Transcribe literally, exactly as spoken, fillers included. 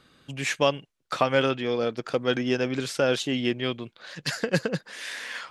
Düşman kamera diyorlardı. Kamerayı yenebilirse her şeyi yeniyordun.